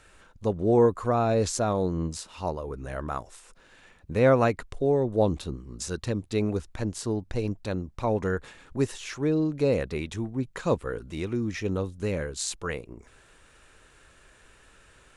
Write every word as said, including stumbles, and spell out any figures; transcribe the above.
The war cry sounds hollow in their mouth. They are like poor wantons attempting with pencil, paint, and powder, with shrill gaiety, to recover the illusion of their spring.